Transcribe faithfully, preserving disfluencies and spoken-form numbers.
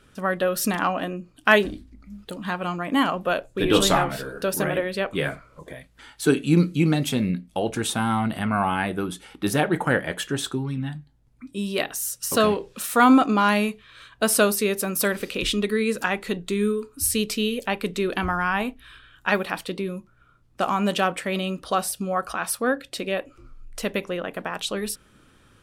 of our dose now, and I don't have it on right now, but we the usually dosimeter, have dosimeters. Right? Yep. Yeah. Okay. So you you mentioned ultrasound, M R I. Those does that require extra schooling then? Yes. So okay. From my associates and certification degrees, I could do C T, I could do M R I. I would have to do the on-the-job training plus more classwork to get typically like a bachelor's.